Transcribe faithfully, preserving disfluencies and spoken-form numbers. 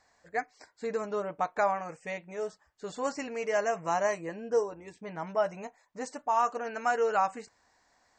Okay, so இது வந்து ஒரு பக்காவான ஒரு ஃபேக் நியூஸ். ஸோ சோசியல் மீடியாவில் வர எந்த ஒரு நியூஸுமே நம்பாதீங்க. ஜஸ்ட் பார்க்குறோம் இந்த மாதிரி ஒரு ஆஃபீஸ்